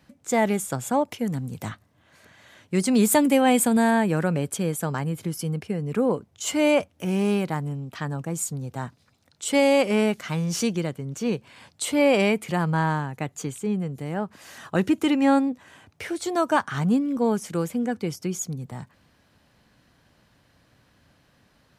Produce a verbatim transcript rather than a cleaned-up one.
자를 써서 표현합니다. 요즘 일상대화에서나 여러 매체에서 많이 들을 수 있는 표현으로 최애라는 단어가 있습니다. 최애 간식이라든지 최애 드라마 같이 쓰이는데요. 얼핏 들으면 표준어가 아닌 것으로 생각될 수도 있습니다.